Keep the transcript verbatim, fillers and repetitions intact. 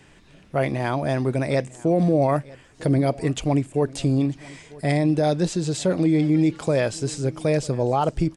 right now, and we're going to add four more coming up in twenty fourteen. And uh, this is a, certainly a unique class. This is a class of a lot of people